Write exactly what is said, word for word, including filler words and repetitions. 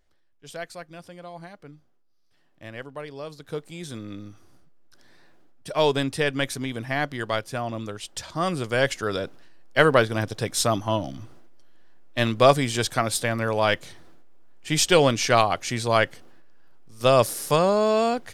just acts like nothing at all happened. And everybody loves the cookies. And oh, then Ted makes them even happier by telling them there's tons of extra that everybody's going to have to take some home. And Buffy's just kind of standing there like, she's still in shock. She's like, the fuck?